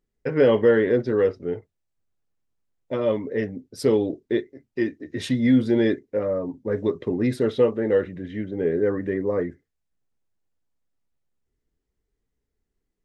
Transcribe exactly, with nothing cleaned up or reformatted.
That sounds very interesting. Um, and so it, it is she using it um like with police or something, or is she just using it in everyday life?